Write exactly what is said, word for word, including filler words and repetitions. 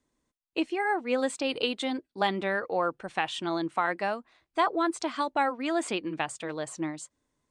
If you're a real estate agent, lender, or professional in Fargo that wants to help our real estate investor listeners,